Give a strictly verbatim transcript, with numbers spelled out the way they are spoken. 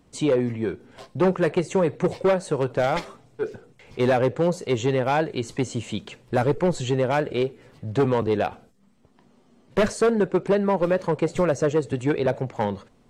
a eu lieu. Donc la question est pourquoi ce retard? Et la réponse est générale et spécifique. La réponse générale est demandez-la. Personne ne peut pleinement remettre en question la sagesse de Dieu et la comprendre.